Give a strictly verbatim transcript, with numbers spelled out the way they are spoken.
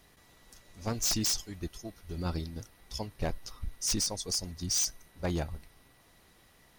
vingt-six rue des Troupes de Marine, trente-quatre, six cent soixante-dix, Baillargues